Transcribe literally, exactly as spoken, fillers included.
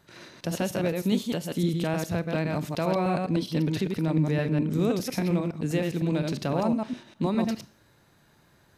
Das heißt aber jetzt nicht, dass die Gaspipeline auf Dauer nicht in Betrieb genommen werden wird. Es kann nur noch sehr viele Monate dauern. Momentan